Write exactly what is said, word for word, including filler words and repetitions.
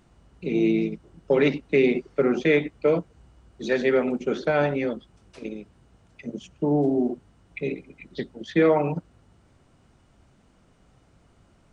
eh, por este proyecto que ya lleva muchos años eh, en su eh, ejecución.